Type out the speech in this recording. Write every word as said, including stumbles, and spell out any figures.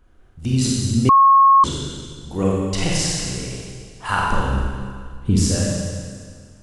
These miracles grotesquely happen, he said.